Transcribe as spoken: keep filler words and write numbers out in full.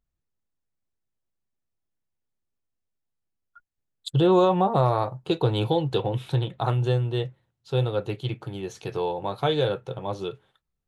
それはまあ、結構日本って本当に安全で、そういうのができる国ですけど、まあ海外だったらまず、